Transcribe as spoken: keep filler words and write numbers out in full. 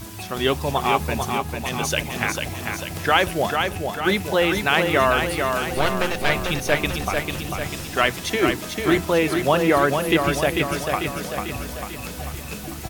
from the Oklahoma offense in the second half. Drive one, drive one, three plays, nine yards, one minute, nineteen seconds, seconds. Drive two, three plays, one yard, fifty seconds.